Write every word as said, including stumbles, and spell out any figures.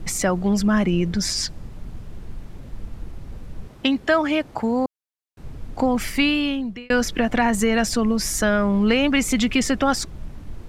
se alguns maridos. Então recue, confie em Deus para trazer a solução. Lembre-se de que situações